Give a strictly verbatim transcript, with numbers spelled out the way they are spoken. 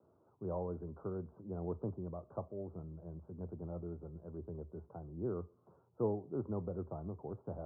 We always encourage, you know, we're thinking about couples and, and significant others and everything at this time of year. So there's no better time, of course, to have